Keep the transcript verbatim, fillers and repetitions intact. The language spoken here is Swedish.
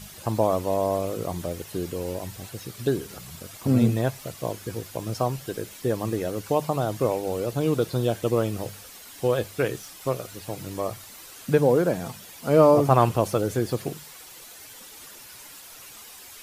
kan bara vara, han behöver tid att anpassa sig till bilen. Han behöver komma mm. in i F F och alltihopa. Men samtidigt, det man lever på att han är bra var ju att han gjorde ett sån jäkla bra inhopp på ett race förra säsongen bara. Det var ju det, ja. Jag... Att han anpassade sig så fort.